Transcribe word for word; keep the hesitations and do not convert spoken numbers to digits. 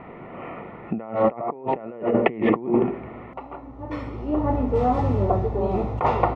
Does taco salad taste good? 이 할인, 제가 할인해가지고.